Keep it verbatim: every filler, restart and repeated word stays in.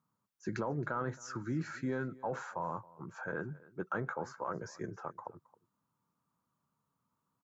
Sie glauben gar nicht, zu wie vielen Auffahrunfällen mit Einkaufswagen es jeden Tag kommt.